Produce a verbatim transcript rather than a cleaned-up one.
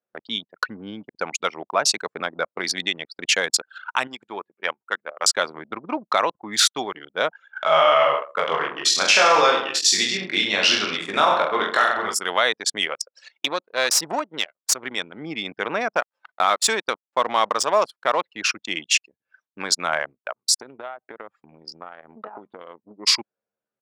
какие-то книги, потому что даже у классиков иногда в произведениях встречаются анекдоты, прям когда рассказывают друг другу короткую историю, да, а, в которой есть начало, есть серединка и неожиданный финал, который как бы разрывает и смеется. И вот э, сегодня в современном мире интернета все это формообразовалось в короткие шутеечки. Мы знаем там стендаперов, мы знаем Да. какую-то шут